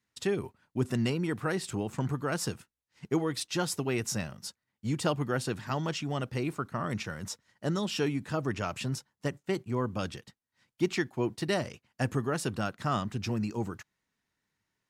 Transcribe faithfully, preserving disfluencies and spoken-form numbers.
too, with the Name Your Price tool from Progressive. It works just the way it sounds. You tell Progressive how much you want to pay for car insurance, and they'll show you coverage options that fit your budget. Get your quote today at progressive dot com to join the over